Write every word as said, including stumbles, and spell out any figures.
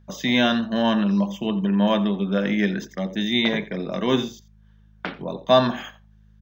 رئيسيا هون المقصود بالمواد الغذائية الاستراتيجية كالأرز والقمح